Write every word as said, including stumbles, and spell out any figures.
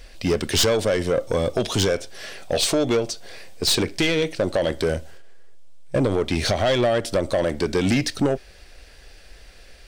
Die heb ik er zelf even uh, opgezet als voorbeeld. Dat selecteer ik, dan kan ik de... En dan wordt die gehighlight, dan kan ik de delete knop